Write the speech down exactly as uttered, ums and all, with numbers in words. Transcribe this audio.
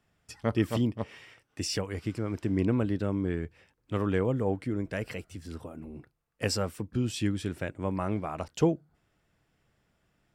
Det er fint. Det er sjovt, jeg kan ikke lade være med, det minder mig lidt om, øh, når du laver lovgivning, der ikke rigtig vedrører nogen. Altså forbyde cirkuselefanter. Hvor mange var der? To?